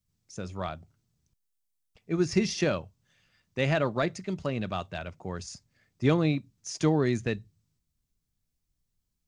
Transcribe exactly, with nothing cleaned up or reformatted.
says Rod. It was his show. They had a right to complain about that, of course. The only stories that